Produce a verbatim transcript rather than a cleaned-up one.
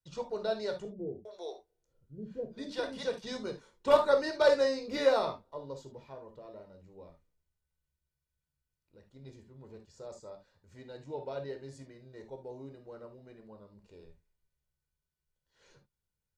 kilichopo ndani ya tumbo ni cha kike kiume, toka mimba inaingia Allah subhanahu wa ta'ala anajua. Lakini vipimo vya kisasa vinajua baada ya miezi minne kwamba huyu ni mwanamume ni mwanamke.